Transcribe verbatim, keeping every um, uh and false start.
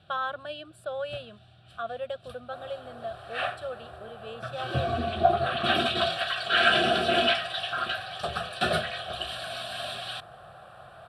പാർമയും സോയയും അവരുടെ കുടുംബങ്ങളിൽ നിന്ന് ഒളിച്ചോടി ഒരു വേശ്യാലയം.